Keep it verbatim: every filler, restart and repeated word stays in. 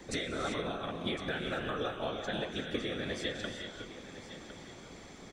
ചെയ്യുന്നത്. നമ്മൾ ഈ ഡൺ എന്നുള്ള ഓപ്ഷനിൽ ക്ലിക്ക് ചെയ്തതിന് ശേഷം